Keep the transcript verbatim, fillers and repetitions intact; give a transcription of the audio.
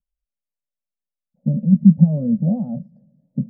When A C power is lost, the